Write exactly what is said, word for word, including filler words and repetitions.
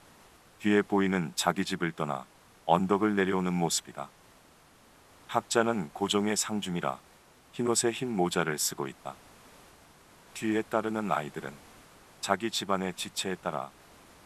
뒤에 보이는 자기 집을 떠나 언덕을 내려오는 모습이다. 학자는 고종의 상중이라 흰옷에 흰 모자를 쓰고 있다. 뒤에 따르는 아이들은 자기 집안의 지체에 따라